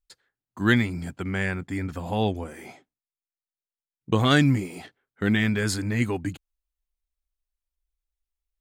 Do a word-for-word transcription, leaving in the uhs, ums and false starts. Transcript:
grinning at the man at the end of the hallway. Behind me, Hernandez and Nagel began